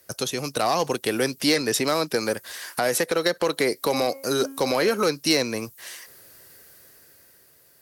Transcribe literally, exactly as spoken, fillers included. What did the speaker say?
esto sí es un trabajo porque él lo entiende, sí me van a entender. A veces creo que es porque como, como ellos lo entienden,